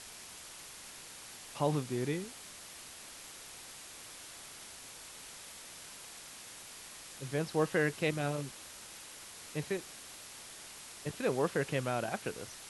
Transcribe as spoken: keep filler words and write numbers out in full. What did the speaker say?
Call of Duty? Advanced Warfare came out... Infinite... Infinite Warfare came out after this.